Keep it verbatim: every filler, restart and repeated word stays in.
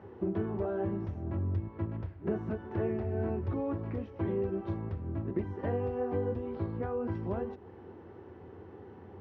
Du weißt, das hat er gut gespielt, bis er dich aus Freundschaft